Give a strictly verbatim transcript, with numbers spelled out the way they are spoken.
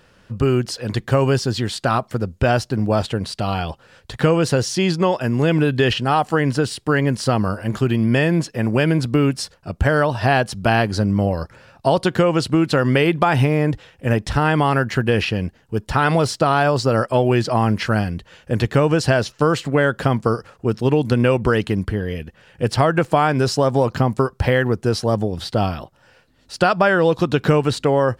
boots, and Tecovas is your stop for the best in Western style. Tecovas has seasonal and limited edition offerings this spring and summer, including men's and women's boots, apparel, hats, bags, and more. All Tecovas boots are made by hand in a time-honored tradition with timeless styles that are always on trend. And Tecovas has first wear comfort with little to no break-in period. It's hard to find this level of comfort paired with this level of style. Stop by your local Tecovas store